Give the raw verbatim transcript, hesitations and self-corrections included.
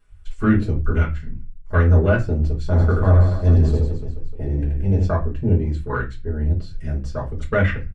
fruits of production are in the lessons of sacrifice and its, and in its opportunities for experience and self-expression.